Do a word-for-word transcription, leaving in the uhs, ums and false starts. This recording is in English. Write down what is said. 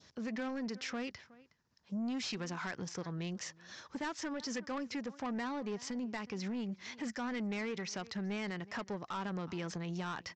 The girl in Detroit? I knew she was a heartless little minx. Without so much as a going through the formality of sending back his ring, has gone and married herself to a man and a couple of automobiles and a yacht.